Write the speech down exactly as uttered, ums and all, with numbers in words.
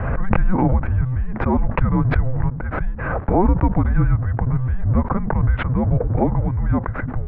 ಅವಧಿಯಲ್ಲಿ ಚಾಲುಕ್ಯ ರಾಜ್ಯವು ವೃದ್ಧಿಸಿ ಭಾರತ ಪರ್ಯಾಯ ದ್ವೀಪದಲ್ಲಿ ದಖನ್ ಪ್ರದೇಶದ ಬಹುಭಾಗವನ್ನು ವ್ಯಾಪಿಸಿತು.